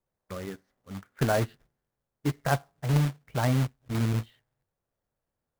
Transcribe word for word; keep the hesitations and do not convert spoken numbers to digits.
Neues. Und vielleicht ist das ein klein wenig